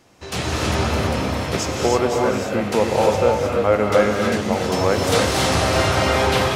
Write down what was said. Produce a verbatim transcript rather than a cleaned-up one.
The supporters and people of Ulster motivated me along the way.